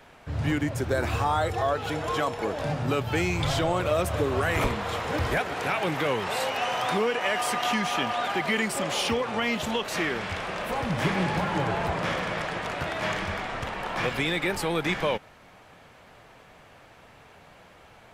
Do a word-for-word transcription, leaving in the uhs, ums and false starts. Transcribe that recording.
Beauty to that high arching jumper. Levine showing us the range. Yep, that one goes. Good execution. They're getting some short-range looks here. Levine against Oladipo.